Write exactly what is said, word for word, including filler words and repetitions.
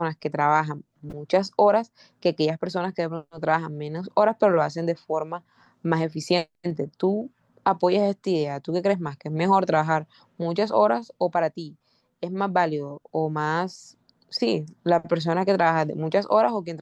personas que trabajan muchas horas que aquellas personas que no trabajan menos horas, pero lo hacen de forma más eficiente. ¿Tú apoyas esta idea? ¿Tú qué crees más? ¿Que es mejor trabajar muchas horas o para ti es más válido o más, sí, la persona que trabaja de muchas horas o quien